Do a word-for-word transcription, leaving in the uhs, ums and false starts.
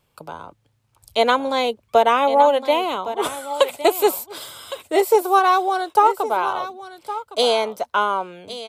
about. And I'm like, but I and wrote I'm it like, down. But I wrote it down. This is this is what I want to talk this about. Is what I want to talk about. And um and